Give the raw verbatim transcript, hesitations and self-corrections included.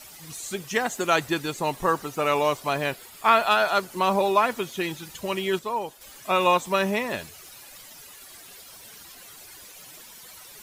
suggest that I did this on purpose, that I lost my hand. I, I, I my whole life has changed. At twenty years old, I lost my hand.